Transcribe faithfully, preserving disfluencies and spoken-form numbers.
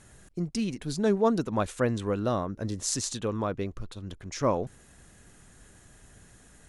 Indeed, it was no wonder that my friends were alarmed and insisted on my being put under control.